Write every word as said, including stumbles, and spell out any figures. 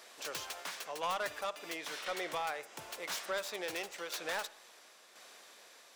Just a lot of companies are coming by expressing an interest and asking